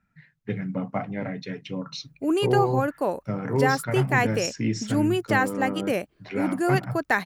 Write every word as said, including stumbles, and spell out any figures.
dengan bapaknya Raja George ᱩᱱᱤ ᱫᱚ ᱦᱚᱲ gitu. ᱠᱚ Terus ᱡᱟᱹᱥᱛᱤ sekarang udah ᱠᱟᱭᱛᱮ season ᱡᱩᱢᱤ ᱪᱟᱥ ᱞᱟᱹᱜᱤᱫ ᱮ ᱩᱫᱽᱜᱟᱹᱣᱮᱫ ᱠᱚ ᱛᱟᱦᱮᱸ